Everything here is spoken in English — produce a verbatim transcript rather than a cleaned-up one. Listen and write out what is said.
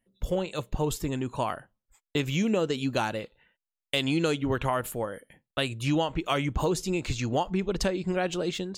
point of posting a new car? If you know that you got it and you know you worked hard for it, like, do you want, are you posting it because you want people to tell you congratulations?